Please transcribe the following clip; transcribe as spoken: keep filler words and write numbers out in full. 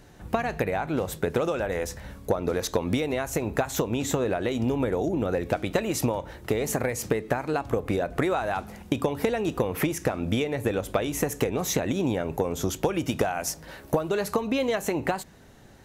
para crear los petrodólares. Cuando les conviene hacen caso omiso de la ley número uno del capitalismo, que es respetar la propiedad privada, y congelan y confiscan bienes de los países que no se alinean con sus políticas. Cuando les conviene hacen caso